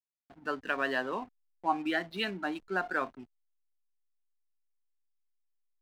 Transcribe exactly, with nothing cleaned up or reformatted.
del treballador quan viatgi en vehicle propi.